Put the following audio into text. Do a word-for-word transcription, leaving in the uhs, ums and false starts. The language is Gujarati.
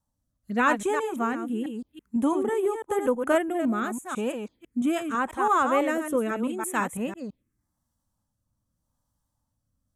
રાજ્યની વાનગી ધૂમ્રયુક્ત ડુક્કરનું માંસ છે, જે આથો આવેલા સોયાબીન સાથે